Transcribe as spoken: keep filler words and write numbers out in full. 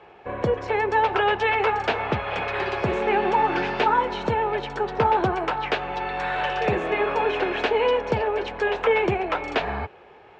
У тебя в груди, если можешь, плачь, девочка, плачь. Если хочешь, жди, девочка, жди.